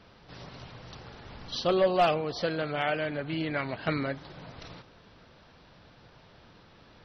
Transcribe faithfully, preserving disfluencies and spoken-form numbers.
صلى الله وسلم على نبينا محمد